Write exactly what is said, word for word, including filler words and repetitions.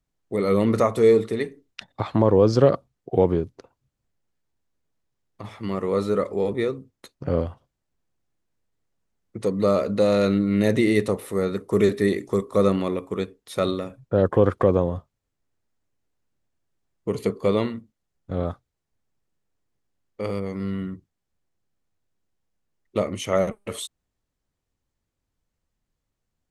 والالوان بتاعته ايه قلت لي؟ احمر وازرق وابيض. احمر وازرق وابيض. اه. طب ده ده النادي ايه؟ طب في كرة ايه؟ كرة قدم ولا كرة سلة؟ ده كرة قدم اه. كرة القدم. اه. أم... لا مش عارف.